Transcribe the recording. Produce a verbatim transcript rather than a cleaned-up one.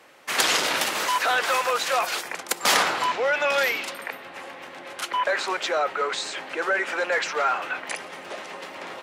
Time's almost up. We're in the lead. Excellent job, Ghosts. Get ready for the next round.